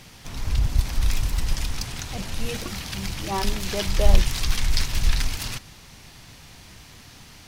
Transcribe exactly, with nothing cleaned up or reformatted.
أكيد يعني بجد